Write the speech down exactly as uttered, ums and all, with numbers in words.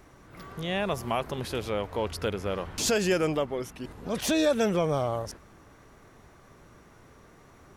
Nie no, z Maltą myślę, że około cztery zero. sześć jeden dla Polski. No trzy jeden dla nas.